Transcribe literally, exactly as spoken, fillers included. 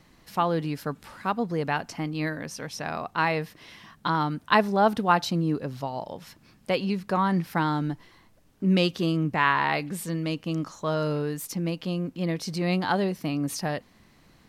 followed you for probably about ten years or so, I've um, I've loved watching you evolve, that you've gone from making bags and making clothes to making, you know, to doing other things, to